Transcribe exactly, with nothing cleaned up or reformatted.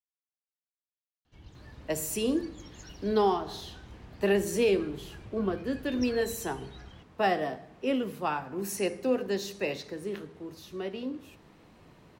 Assim, nós trazemos uma determinação para elevar o setor das pescas e recursos marinhos